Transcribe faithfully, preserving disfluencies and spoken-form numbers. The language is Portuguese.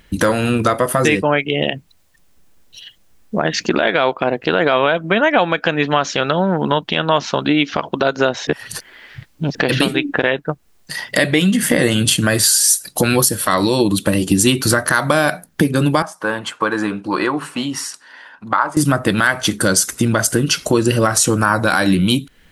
Então dá pra Sei fazer. como é que é. Mas que legal, cara, que legal. É bem legal o mecanismo assim. Eu não, não tinha noção de faculdades assim, em É questão de bem, crédito. é bem diferente, mas como você falou dos pré-requisitos, acaba pegando bastante. Por exemplo, eu fiz bases matemáticas que tem bastante coisa relacionada a limite.